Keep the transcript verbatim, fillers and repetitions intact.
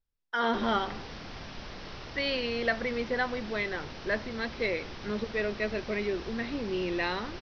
Ajá. Sí, la primicia era muy buena. Lástima que no supieron qué hacer con ellos. Una gemela.